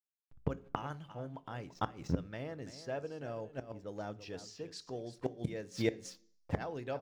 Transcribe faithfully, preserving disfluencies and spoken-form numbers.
But on home ice, ice, a man is seven and zero. He's allowed just six goals. He has, he has tallied up